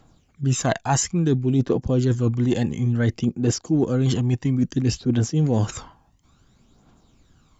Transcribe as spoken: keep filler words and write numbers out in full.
Besides asking the bully to apologise verbally and in writing, the school will arrange a meeting between the students involved.